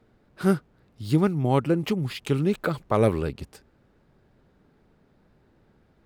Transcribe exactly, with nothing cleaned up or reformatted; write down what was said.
ہنہہ! یمن ماڈلن چھ مشکل نٕے کانٛہہ پلو لٲگِتھ۔